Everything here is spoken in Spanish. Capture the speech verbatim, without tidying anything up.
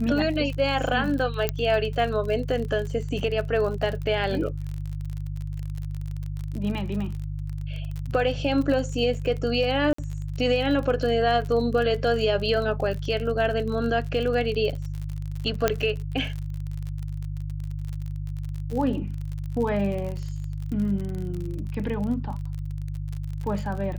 Mira, tuve una idea sí. random aquí ahorita al momento, entonces sí quería preguntarte algo. Dime, dime. Por ejemplo, si es que tuvieras, te dieran la oportunidad de un boleto de avión a cualquier lugar del mundo, ¿a qué lugar irías? ¿Y por qué? Uy, pues... Mmm, ¿qué pregunta? Pues a ver,